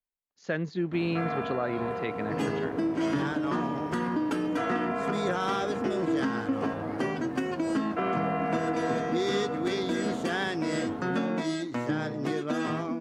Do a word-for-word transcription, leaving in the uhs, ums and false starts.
senzu beans, which allow you to take an extra turn. I know. Sweet harvest moonshine on.